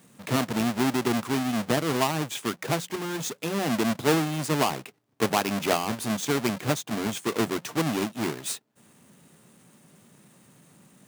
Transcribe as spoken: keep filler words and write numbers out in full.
Company rooted in creating better lives for customers and employees alike, providing jobs and serving customers for over twenty-eight years.